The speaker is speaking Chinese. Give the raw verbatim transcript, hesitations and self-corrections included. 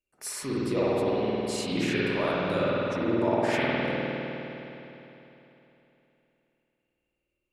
次教宗骑士团的主保圣人。